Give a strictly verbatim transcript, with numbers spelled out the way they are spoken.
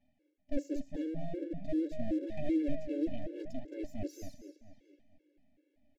This is primarily due to the heavy metal and metal prices.